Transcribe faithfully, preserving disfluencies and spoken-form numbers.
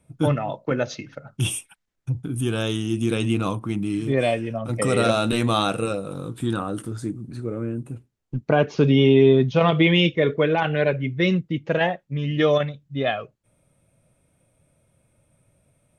o no, quella cifra? Direi, direi di no, quindi Direi di no anche ancora io. Neymar eh, più in alto, sì, sicuramente. Il prezzo di Jonah B. Michael quell'anno era di ventitré milioni di euro.